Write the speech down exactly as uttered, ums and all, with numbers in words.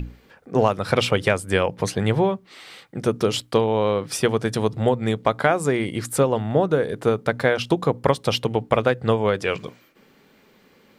Ладно, хорошо, я сделал после него. Это то, что все вот эти вот модные показы и в целом мода — это такая штука просто, чтобы продать новую одежду.